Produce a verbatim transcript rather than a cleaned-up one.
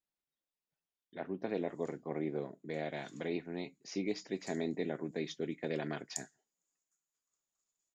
La ruta de largo recorrido Beara-Bravne sigue estrechamente la ruta histórica de la marcha.